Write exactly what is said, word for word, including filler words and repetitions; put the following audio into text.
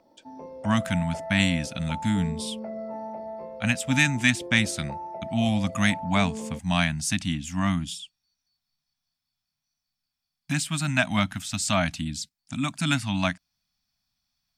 broken with bays and lagoons. And it's within this basin that all the great wealth of Mayan cities rose. This was a network of societies that looked a little like